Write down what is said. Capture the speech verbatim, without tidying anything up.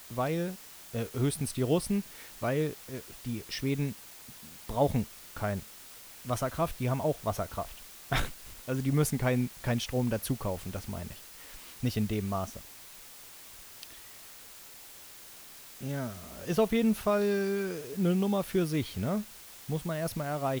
weil, äh, höchstens die Russen, weil äh, die Schweden brauchen kein Wasserkraft, die haben auch Wasserkraft. Also die müssen keinen kein Strom dazu kaufen, das meine ich. Nicht in dem Maße. Ja, ist auf jeden Fall eine Nummer für sich, ne? Muss man erstmal erreichen.